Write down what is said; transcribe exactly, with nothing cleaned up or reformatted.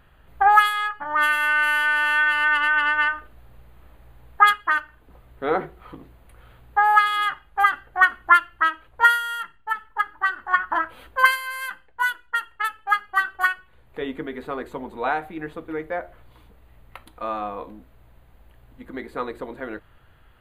Huh? Okay, you can make it sound like someone's laughing or something like that. Um, you can make it sound like someone's having a